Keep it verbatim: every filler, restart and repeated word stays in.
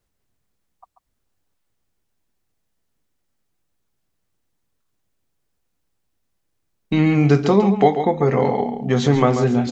Mm, de todo un poco, pero yo soy más de las